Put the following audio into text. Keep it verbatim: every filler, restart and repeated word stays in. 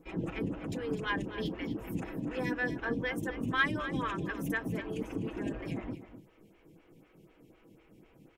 and, and doing a lot of maintenance. We have a, a list a mile long of stuff that needs to be done there.